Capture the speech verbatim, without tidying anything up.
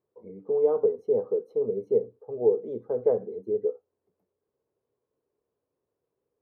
与中央本线和青梅线通过利川站连接着。